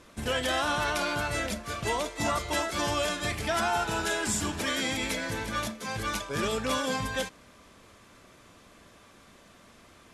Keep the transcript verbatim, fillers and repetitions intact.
Poco a poco he dejado de sufrir, pero nunca